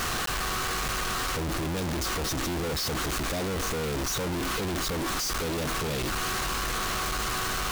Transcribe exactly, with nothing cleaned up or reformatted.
El primer dispositivo certificado fue el Sony Ericsson Xperia Play.